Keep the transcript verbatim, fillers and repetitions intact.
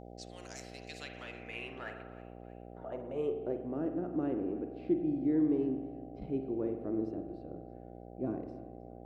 This one I think is like my main, like, my main, like my, not my main, but should be your main takeaway from this episode. Guys,